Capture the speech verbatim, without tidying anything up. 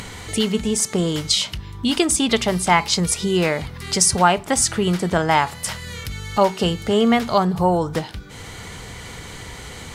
Activities page. You can see the transactions here. Just swipe the screen to the left. Okay, payment on hold.